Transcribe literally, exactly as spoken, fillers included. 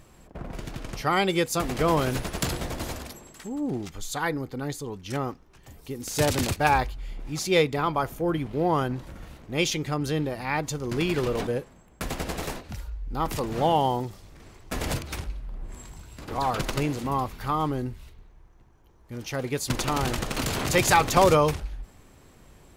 Trying to get something going. Ooh, Poseidon with a nice little jump. Getting Seb in the back. E C A down by forty-one. Nation comes in to add to the lead a little bit. Not for long. Gar cleans him off. Common. Gonna try to get some time. Takes out Toto.